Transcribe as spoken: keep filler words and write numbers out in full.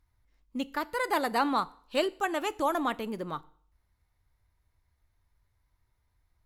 நீ கத்துறதாலதாம்மா ஹெல்ப் பண்ணவே தோண மாட்டேங்குதுமா.